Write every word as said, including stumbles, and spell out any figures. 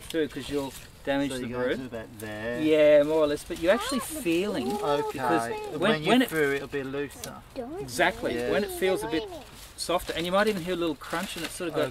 do it because you'll damage so the brood. Do that there. Yeah, more or less. But you're actually feeling. Okay. Because when, when, when you through, it, it'll be looser. Exactly. Yeah. When it feels a bit softer, and you might even hear a little crunch, and it's sort of got